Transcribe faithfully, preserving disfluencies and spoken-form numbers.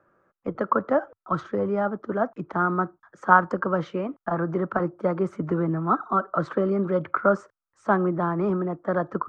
එතකොට ඔස්ට්‍රේලියාව තුලත් ඉතාමත් සාර්ථක වශයෙන් රුධිර පරිත්‍යාගය සිදු වෙනවා. ඔස්ට්‍රේලියන් රෙඩ් ක්‍රොස් සංවිධානය එහෙම නැත්නම් රතු